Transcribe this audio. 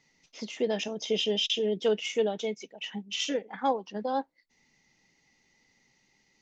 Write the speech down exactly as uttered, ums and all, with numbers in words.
次去的时候其实是就去了这几个城市，然后我觉得